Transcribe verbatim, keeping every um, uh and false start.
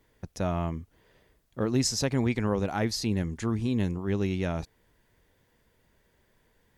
But, um, or at least the second week in a row that I've seen him, Drew Heenan really uh,